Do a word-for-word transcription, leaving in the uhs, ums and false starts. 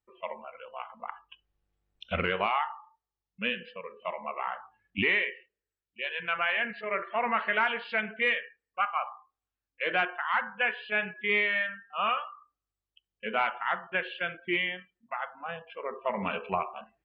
الحرمة الرضاعة بعد. الرضاع ما ينشر الحرمة بعد. ليش؟ لأن إنما ينشر الحرمة خلال السنتين فقط. إذا تعدى السنتين ها إذا تعدى السنتين بعد ما ينشر الحرمة إطلاقا.